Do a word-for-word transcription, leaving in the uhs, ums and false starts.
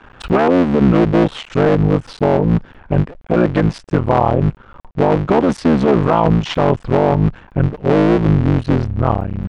swell the noble strain with song, and elegance divine, while goddesses around shall throng, and all the muses nine.